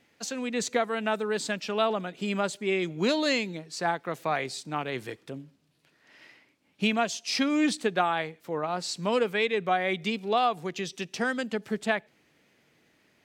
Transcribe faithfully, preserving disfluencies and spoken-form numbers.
And we discover another essential element. He must be a willing sacrifice, not a victim. He must choose to die for us, motivated by a deep love which is determined to protect.